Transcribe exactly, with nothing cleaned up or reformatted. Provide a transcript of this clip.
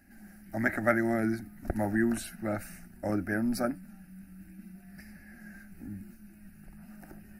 I'll make a video of my wheels with all the bearings in.